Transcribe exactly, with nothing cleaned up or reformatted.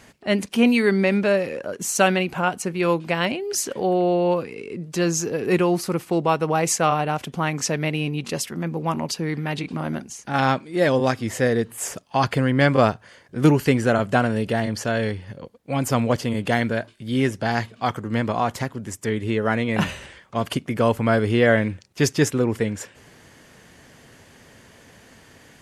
And can you remember so many parts of your games, or does it all sort of fall by the wayside after playing so many and you just remember one or two magic moments? Um, yeah, well, like you said, it's I can remember little things that I've done in the game. So once I'm watching a game that years back, I could remember, oh, I tackled this dude here running and I've kicked the goal from over here, and just, just little things.